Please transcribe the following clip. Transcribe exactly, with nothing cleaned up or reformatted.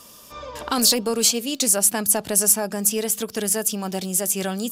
Andrzej Borusiewicz, zastępca prezesa Agencji Restrukturyzacji i Modernizacji Rolnictwa,